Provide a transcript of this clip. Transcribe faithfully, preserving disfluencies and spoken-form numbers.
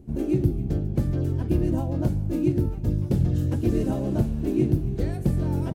for you. I give it all up for you. I give it all up for you.